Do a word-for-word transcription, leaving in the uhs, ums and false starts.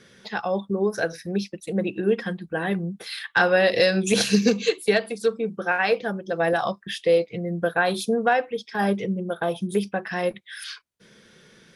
Auch los. Also für mich wird sie immer die Öltante bleiben. Aber ähm, sie, sie hat sich so viel breiter mittlerweile aufgestellt in den Bereichen Weiblichkeit, in den Bereichen Sichtbarkeit.